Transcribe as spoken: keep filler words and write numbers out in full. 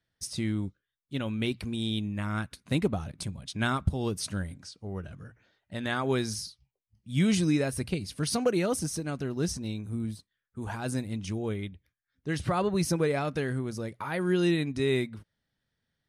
to, you know, make me not think about it too much, not pull its strings or whatever. And that was, usually that's the case. For somebody else that's sitting out there listening who's who hasn't enjoyed, there's probably somebody out there who was like, I really didn't dig